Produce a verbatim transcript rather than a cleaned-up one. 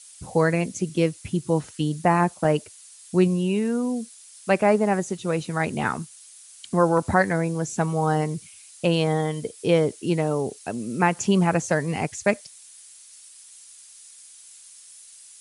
important to give people feedback. Like when you, like I even have a situation right now where we're partnering with someone and it, you know, my team had a certain expectation